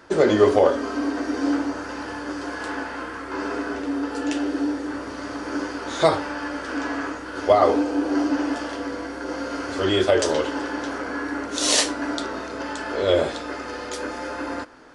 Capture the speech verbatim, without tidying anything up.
When you go for it. Ha! Wow. It's really is hyper mode. Uh.